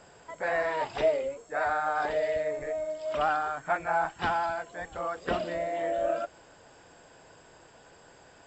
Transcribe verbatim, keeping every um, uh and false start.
पे जाए वाहन हाथ को चुने